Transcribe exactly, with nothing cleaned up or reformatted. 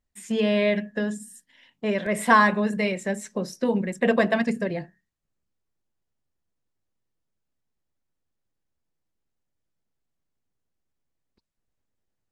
ciertos eh, rezagos de esas costumbres. Pero cuéntame tu historia.